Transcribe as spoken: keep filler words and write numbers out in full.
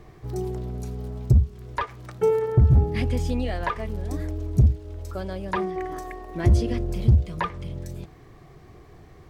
私にはわかるわ。この世の中間違ってるって思ってるのね。